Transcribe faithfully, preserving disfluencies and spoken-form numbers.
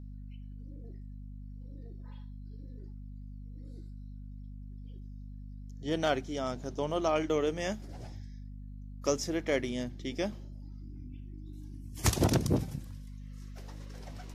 ये नर की आंख है, दोनों लाल डोरे में है, कल्सरे टेडी हैं, ठीक है।